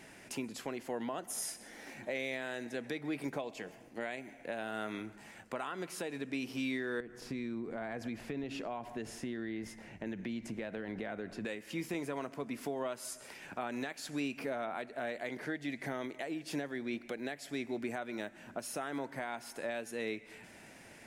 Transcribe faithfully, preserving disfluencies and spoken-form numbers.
eighteen to twenty-four months, and a big week in culture, right? Um, but I'm excited to be here to, uh, as we finish off this series and to be together and gathered today. A few things I want to put before us. Uh, next week, uh, I, I encourage you to come each and every week, but next week we'll be having a, a simulcast as a